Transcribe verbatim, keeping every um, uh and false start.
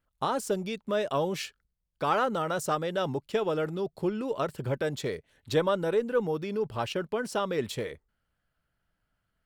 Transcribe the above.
આ સંગીતમય અંશ કાળા નાણાં સામેના મુખ્ય વલણનું ખુલ્લું અર્થઘટન છે, જેમાં નરેન્દ્ર મોદીનું ભાષણ પણ સામેલ છે.